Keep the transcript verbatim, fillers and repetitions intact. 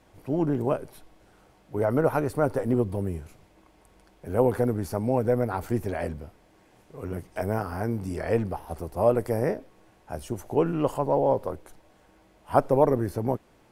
طول الوقت ويعملوا حاجه اسمها تأنيب الضمير، اللي هو كانوا بيسموها دايما عفريت العلبه. يقول لك انا عندي علبه حاططها لك اهي، هتشوف كل خطواتك، حتى بره بيسموها